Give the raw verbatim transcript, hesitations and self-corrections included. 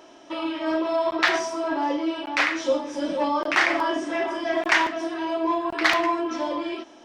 Schutze vor der Hasswette, Herzöge, Mond, Mond, Jolie.